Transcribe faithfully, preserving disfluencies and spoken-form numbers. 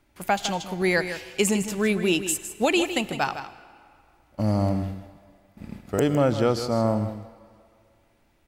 professional career is in three weeks. What do you think about? Um, pretty much just um,